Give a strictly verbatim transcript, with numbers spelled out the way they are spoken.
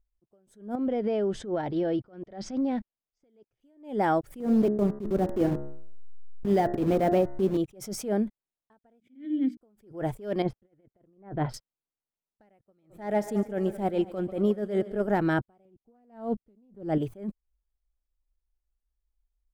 Con su nombre de usuario y contraseña, seleccione la opción de configuración. La primera vez que inicie sesión, aparecerán las configuraciones predeterminadas. Para comenzar a sincronizar el contenido del programa para el cual ha obtenido la licencia,